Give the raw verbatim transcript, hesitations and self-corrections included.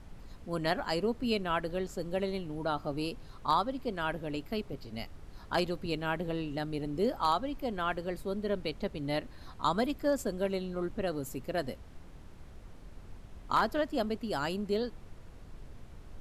முன்னர் ஐரோப்பிய நாடுகள் செங்கடலின் ஊடாகவே ஆப்பிரிக்க நாடுகளை கைப்பற்றின. ஐரோப்பிய நாடுகளிடமிருந்து ஆப்பிரிக்க நாடுகள் சுதந்திரம் பெற்ற பின்னர் அமெரிக்க செங்கடலினுள் பிரவேசிக்கிறது. ஆயிரத்தி தொள்ளாயிரத்தி ஐம்பத்தி ஐந்தில்